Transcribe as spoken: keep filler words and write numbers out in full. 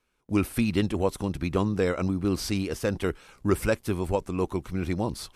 will feed into what's going to be done there, and we will see a centre reflective of what the local community wants.